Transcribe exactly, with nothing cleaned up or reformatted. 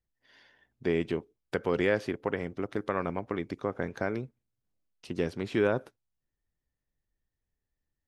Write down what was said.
De ello, te podría decir, por ejemplo, que el panorama político acá en Cali, que ya es mi ciudad,